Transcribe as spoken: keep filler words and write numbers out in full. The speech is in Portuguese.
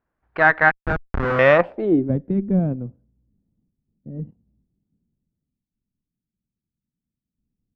Que a caixa é, fi, vai pegando. É.